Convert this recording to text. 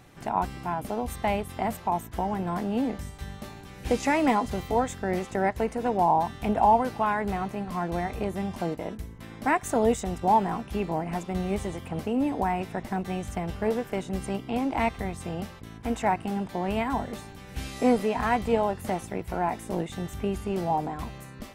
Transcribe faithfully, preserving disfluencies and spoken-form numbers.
to occupy as little space as possible when not in use. The tray mounts with four screws directly to the wall, and all required mounting hardware is included. Rack Solutions wall mount keyboard has been used as a convenient way for companies to improve efficiency and accuracy in tracking employee hours. It is the ideal accessory for Rack Solutions P C wall mounts.